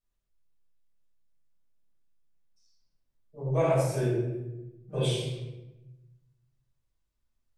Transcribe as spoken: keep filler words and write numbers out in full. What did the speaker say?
والله حسيت. ماشي.